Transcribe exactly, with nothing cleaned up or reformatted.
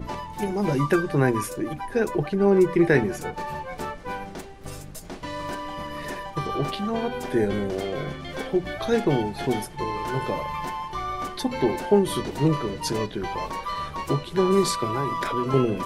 まだ行ったことないんですけど、一回沖縄に行ってみたいんですよ。なんか沖縄って、あの、北海道もそうですけど、なんか、ちょっと本州と文化が違うというか、沖縄にしかない食べ物